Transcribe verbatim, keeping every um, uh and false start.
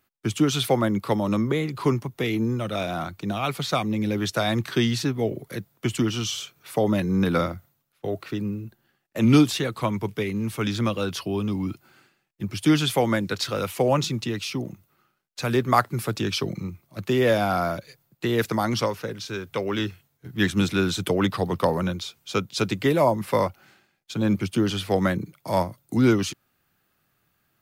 bestyrelsesformanden kommer normalt kun på banen, når der er generalforsamling, eller hvis der er en krise, hvor at bestyrelsesformanden eller forkvinden er nødt til at komme på banen for ligesom at redde trådene ud. En bestyrelsesformand, der træder foran sin direktion, tager lidt magten fra direktionen, og det er, det er efter manges opfattelse dårlig virksomhedsledelse, dårlig corporate governance. Så, så det gælder om for sådan en bestyrelsesformand at udøve